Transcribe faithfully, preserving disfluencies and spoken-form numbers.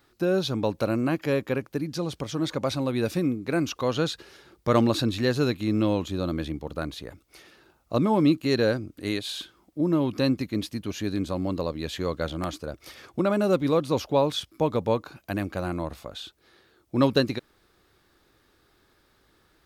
amb el tarannà que caracteritza les persones que passen la vida fent grans coses, però amb la senzillesa de qui no els hi dona més importància. El meu amic era, és, una autèntica institució dins el món de l'aviació a casa nostra. Una mena de pilots dels quals, a poc a poc, anem quedant orfes. Una autèntica